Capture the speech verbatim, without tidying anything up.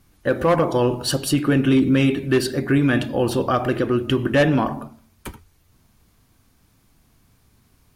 A protocol subsequently made this agreement also applicable to Denmark.